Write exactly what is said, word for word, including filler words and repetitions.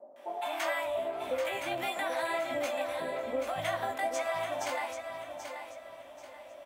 तेरे बिना हाल मेरा बुरा होता जाए जाए